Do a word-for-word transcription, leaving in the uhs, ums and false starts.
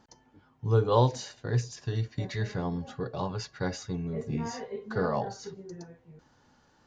LeGault's first three feature films were Elvis Presley movies: Girls!